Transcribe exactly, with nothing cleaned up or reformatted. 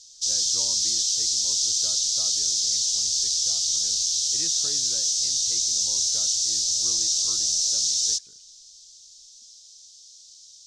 that Joel Embiid is taking most of the shots. You saw the other game, twenty-six shots for him. It is crazy that him taking the most shots is really hurting the seventy-sixers.